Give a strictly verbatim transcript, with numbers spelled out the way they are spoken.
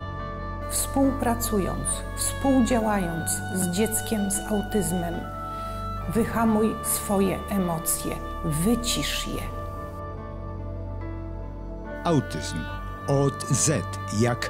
Współpracując, współdziałając z dzieckiem z autyzmem, wyhamuj swoje emocje, wycisz je. Autyzm od Z jak